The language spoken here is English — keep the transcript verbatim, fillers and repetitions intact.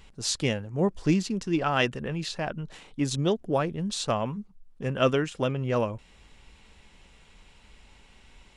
The skin, more pleasing to the eye than any satin, is milk white in some, in others lemon yellow.